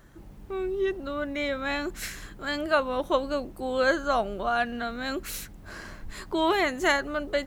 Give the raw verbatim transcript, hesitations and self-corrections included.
มึงคิดดูดิแม่งแม่งกลับมาคบกับกูแค่สองวันนะแม่งกูเห็นแชทมันไป